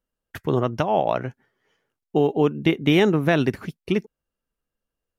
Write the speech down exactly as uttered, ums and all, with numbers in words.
på några dagar. Och, och det, det är ändå väldigt skickligt